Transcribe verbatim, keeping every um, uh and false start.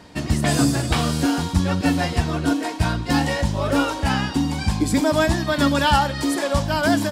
Y si me vuelvo a enamorar, seré otra vez.